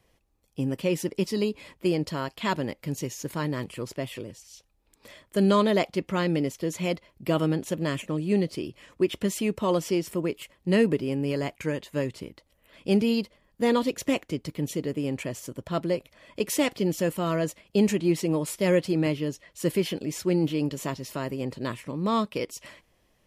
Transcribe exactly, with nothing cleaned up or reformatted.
In the case of Italy, the entire cabinet consists of financial specialists. The non-elected prime ministers head governments of national unity, which pursue policies for which nobody in the electorate voted. Indeed, they're not expected to consider the interests of the public, except insofar as introducing austerity measures sufficiently swingeing to satisfy the international markets